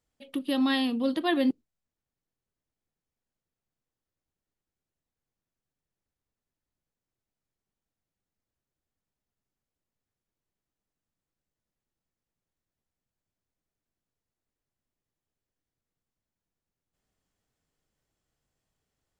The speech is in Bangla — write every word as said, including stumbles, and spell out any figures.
একটু কি আমায় বলতে পারবেন?